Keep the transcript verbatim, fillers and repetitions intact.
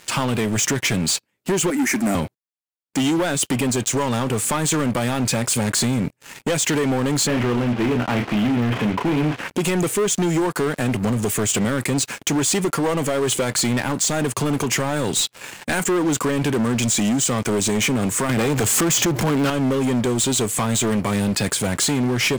Holiday restrictions. Here's what you should know. The U S begins its rollout of Pfizer and BioNTech's vaccine. Yesterday morning, Sandra Lindsay, an I P U nurse in Queens, became the first New Yorker and one of the first Americans to receive a coronavirus vaccine outside of clinical trials. After it was granted emergency use authorization on Friday, the first two point nine million doses of Pfizer and BioNTech's vaccine were shipped